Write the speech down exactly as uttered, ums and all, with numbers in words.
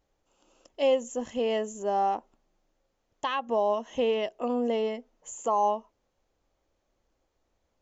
as his uh, double he only saw